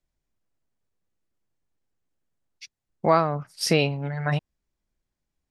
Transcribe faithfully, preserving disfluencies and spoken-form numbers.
Wow, sí, me imagino.